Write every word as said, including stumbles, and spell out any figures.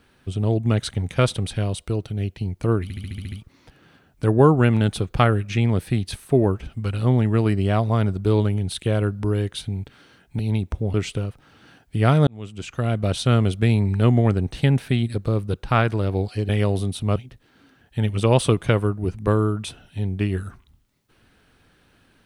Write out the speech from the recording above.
It was an old Mexican customs house built in eighteen thirty. There were remnants of Pirate Jean Lafitte's fort, but only really the outline of the building and scattered bricks and any other stuff. The island was described by some as being no more than ten feet above the tide level at Ailes and some other, and it was also covered with birds and deer.